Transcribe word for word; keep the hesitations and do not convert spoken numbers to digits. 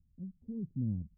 Of course not.